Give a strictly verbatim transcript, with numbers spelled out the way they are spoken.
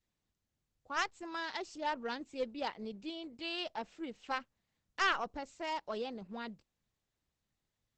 Kwatima ahyia brantie bi a ne din de Afrifa a opese oye ne ho ade.